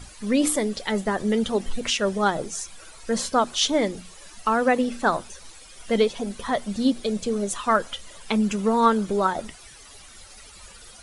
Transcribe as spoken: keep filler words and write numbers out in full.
Recent as that mental picture was, Rostopchín already felt that it had cut deep into his heart and drawn blood.